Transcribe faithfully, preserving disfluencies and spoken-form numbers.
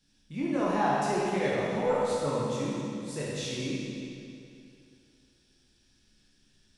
"You know how to take care of a horse, don't you?" said she.